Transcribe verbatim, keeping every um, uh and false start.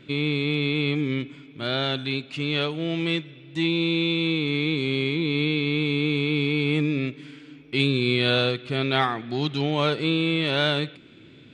مالك يوم الدين إياك نعبد وإياك